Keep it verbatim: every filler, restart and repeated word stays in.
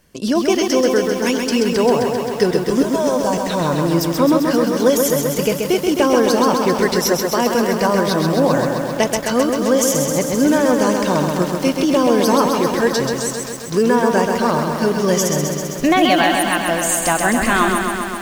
You'll get it delivered right to your door. Go to Blue Nile dot com and use promo code LISTEN to get fifty dollars off your purchase of five hundred dollars or more. That's code LISTEN at Blue Nile dot com for fifty dollars off your purchase. Blue Nile dot com, code LISTEN. Many of us have those stubborn pounds